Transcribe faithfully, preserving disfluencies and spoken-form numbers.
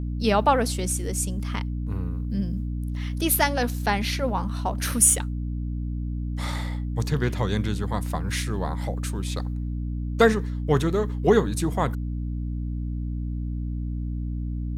也要抱着学习的心态。嗯嗯。第三个，凡事往好处想。我特别讨厌这句话，凡事往好处想。但是我觉得我有一句话